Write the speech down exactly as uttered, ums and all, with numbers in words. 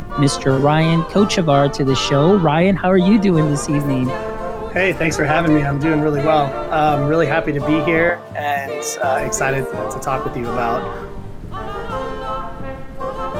Mister Ryan Kochevar to the show. Ryan, how are you doing this evening? Hey, thanks for having me. I'm doing really well. I'm really happy to be here and uh, excited to talk with you about